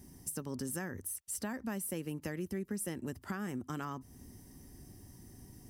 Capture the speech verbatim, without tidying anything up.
Desserts. Start by saving thirty-three percent with Prime on all